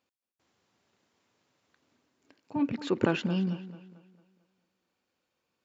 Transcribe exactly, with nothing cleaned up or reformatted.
комплекс упражнений